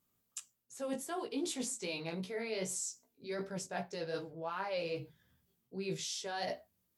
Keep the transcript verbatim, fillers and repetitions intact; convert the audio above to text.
so it's so interesting. I'm curious your perspective of why we've shut